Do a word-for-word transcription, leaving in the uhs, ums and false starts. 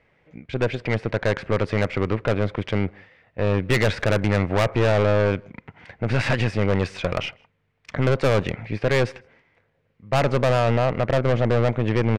Przede wszystkim jest to taka eksploracyjna przygodówka, w związku z czym biegasz z karabinem w łapie, ale no w zasadzie z niego nie strzelasz. No o co chodzi? Historia jest bardzo banalna, naprawdę można by ją zamknąć w jednym